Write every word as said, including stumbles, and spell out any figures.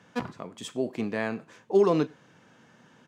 So we're just walking down, all on the